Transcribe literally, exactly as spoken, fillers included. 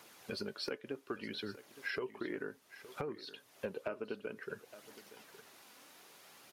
is an executive producer, show creator, host, and avid adventurer.